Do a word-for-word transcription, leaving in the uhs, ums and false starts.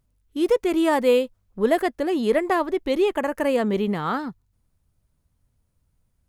இது தெரியாதே! உலகத்துல இரண்டாவது பெரிய கடற்கரையா மெரினா?